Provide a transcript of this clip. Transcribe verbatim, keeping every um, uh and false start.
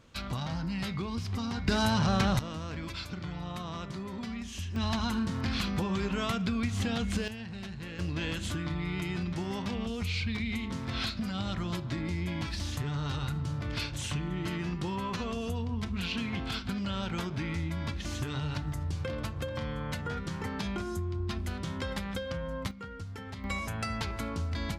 Пане господарю, радуйся, ой, радуйся, земле, Син Божий народився, Син Божий народився.